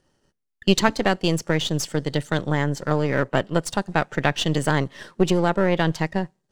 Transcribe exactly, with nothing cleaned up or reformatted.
You talked about the inspirations for the different lands earlier, but let's talk about production design. Would you elaborate on Tekka?